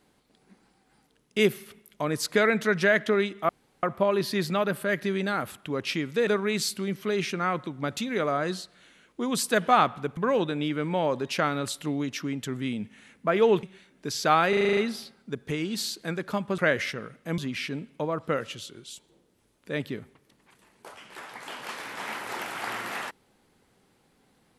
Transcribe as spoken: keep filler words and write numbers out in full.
If, on its current trajectory, our policy is not effective enough to achieve the risks to inflation outlook materialize, we will step up, the broaden even more the channels through which we intervene by altering the size, the pace, and the composite pressure and position of our purchases. Thank you.